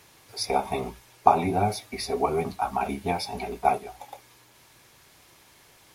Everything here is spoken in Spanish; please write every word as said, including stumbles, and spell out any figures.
Se hacen pálidas y se vuelven amarillas en el tallo.